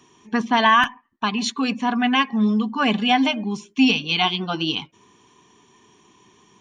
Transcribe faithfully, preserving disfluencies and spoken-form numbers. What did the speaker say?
Bezala, Parisko Hitzarmenak munduko herrialde guztiei eragingo die.